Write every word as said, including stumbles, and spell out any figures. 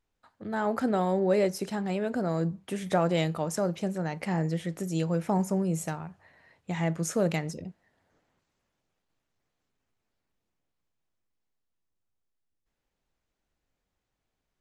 那我可能我也去看看，因为可能就是找点搞笑的片子来看，就是自己也会放松一下，也还不错的感觉。